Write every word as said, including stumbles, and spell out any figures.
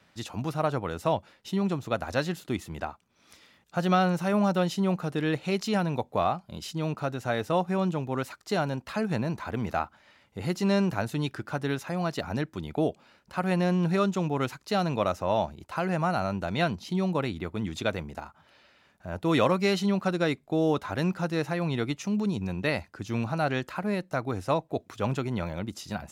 전부 사라져버려서 신용점수가 낮아질 수도 있습니다. 하지만 사용하던 신용카드를 해지하는 것과 신용카드사에서 회원 정보를 삭제하는 탈회는 다릅니다. 해지는 단순히 그 카드를 사용하지 않을 뿐이고 탈회는 회원 정보를 삭제하는 거라서 탈회만 안 한다면 신용거래 이력은 유지가 됩니다. 또 여러 개의 신용카드가 있고 다른 카드의 사용 이력이 충분히 있는데 그중 하나를 탈회했다고 해서 꼭 부정적인 영향을 미치진 않습니다.